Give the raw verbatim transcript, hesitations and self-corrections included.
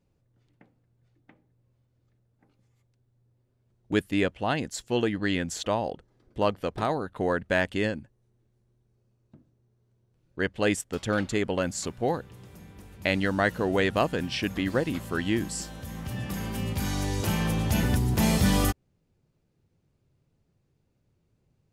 With the appliance fully reinstalled, plug the power cord back in. Replace the turntable and support, and your microwave oven should be ready for use.